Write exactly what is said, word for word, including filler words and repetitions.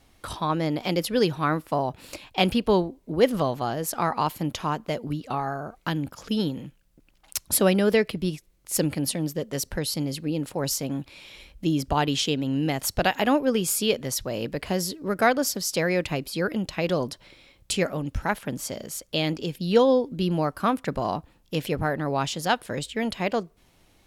common and it's really harmful. And people with vulvas are often taught that we are unclean. So I know there could be some concerns that this person is reinforcing these body shaming myths, but I don't really see it this way, because regardless of stereotypes, you're entitled to your own preferences. And if you'll be more comfortable if your partner washes up first, you're entitled